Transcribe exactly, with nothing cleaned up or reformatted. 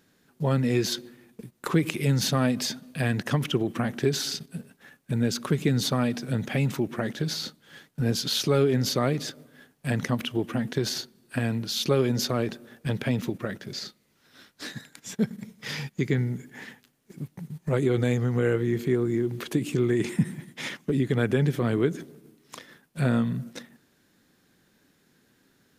One is quick insight and comfortable practice, and there's quick insight and painful practice, and there's slow insight and comfortable practice, and slow insight and painful practice. So you can write your name in wherever you feel you particularly what you can identify with. Um,